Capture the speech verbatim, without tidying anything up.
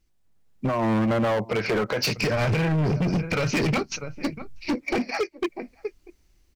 No, no, no, prefiero cachetear traseros.